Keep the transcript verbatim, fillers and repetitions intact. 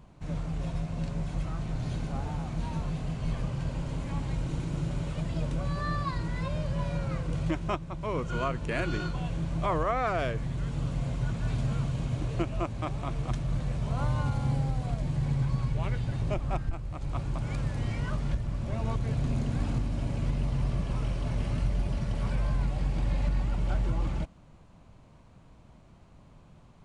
Oh, it's a lot of candy. All right. Want it?